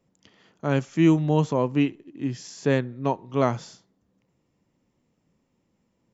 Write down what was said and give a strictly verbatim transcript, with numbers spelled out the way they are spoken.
I feel most of it is sand not glass